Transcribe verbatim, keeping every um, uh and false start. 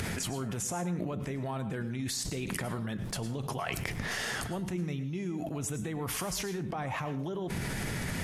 were deciding what they wanted their new state government to look like. One thing they knew was that they were frustrated by how little